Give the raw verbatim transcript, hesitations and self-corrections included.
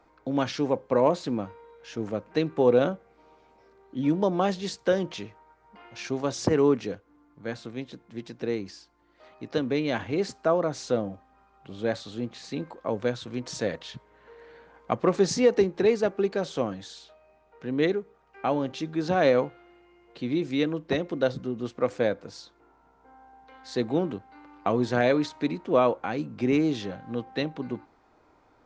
uma chuva próxima, chuva temporã, e uma mais distante, a chuva serôdia, verso vinte, vinte e três. E também a restauração, dos versos vinte e cinco ao verso vinte e sete. A profecia tem três aplicações. Primeiro, ao antigo Israel, que vivia no tempo das, do, dos profetas. Segundo, ao Israel espiritual, a igreja, no tempo do